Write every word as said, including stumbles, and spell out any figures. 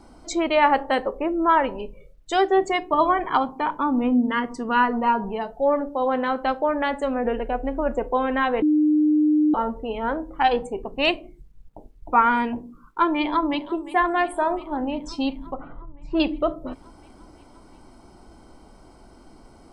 પૂછી રહ્યા હતા તો કે માળીએ। ચોથો છે પવન આવતા અમે નાચવા લાગ્યા। કોણ પવન આવતા કોણ નાચવા માંડ્યું? એટલે કે આપણે ખબર છે પવન આવે આમથી આમ થાય છે તો કે પાન। અને અમે ખિસ્સામાં શંખ અને છીપ છીપ